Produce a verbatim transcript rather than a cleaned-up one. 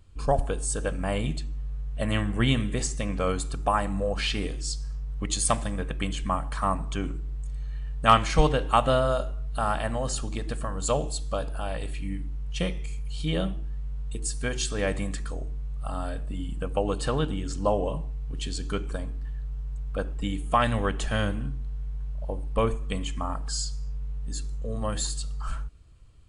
profits that it made and then reinvesting those to buy more shares, which is something that the benchmark can't do. Now, I'm sure that other uh, analysts will get different results, but uh, if you check here, it's virtually identical. Uh, the, the volatility is lower, which is a good thing, but the final return of both benchmarks is almost